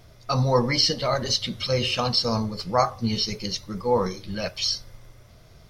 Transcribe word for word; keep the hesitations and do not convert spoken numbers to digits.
A more recent artist who plays chanson with rock music is Grigory Leps.